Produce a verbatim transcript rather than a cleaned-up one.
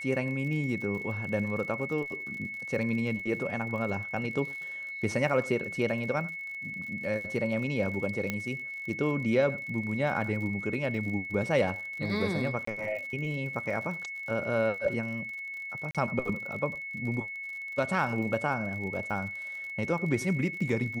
cireng mini gitu. Wah, dan menurut aku tuh cireng mininya dia tuh enak banget lah. Kan itu biasanya kalau cir- cireng itu kan eh, cirengnya mini ya, bukan cireng isi. Itu dia bumbunya ada yang bumbu kering, ada yang bumbu basah ya. Yang bumbu basahnya Mm-mm. pakai ini, pakai apa? Eh, eh, yang apa? sam- apa bumbu kacang, bumbu kacang. Nah, bumbu kacang. Nah, itu aku biasanya beli tiga ribu